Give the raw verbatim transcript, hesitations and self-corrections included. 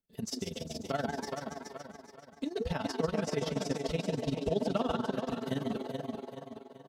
and staging the environment. In the past, organizations have taken and bolted on at the end of